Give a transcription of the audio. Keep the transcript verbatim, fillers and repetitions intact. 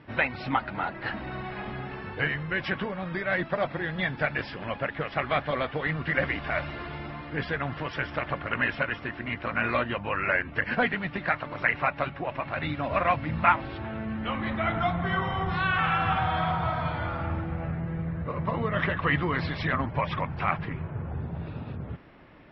Vince McMahon. E invece tu non dirai proprio niente a nessuno perché ho salvato la tua inutile vita. E se non fosse stato per me saresti finito nell'olio bollente. Hai dimenticato cosa hai fatto al tuo paparino, Robin Mars? Non mi tengo più! Ho paura che quei due si siano un po' scontati.